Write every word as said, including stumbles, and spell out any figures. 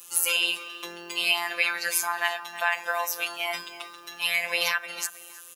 C, and we were just on a fun girls' weekend, and we happened to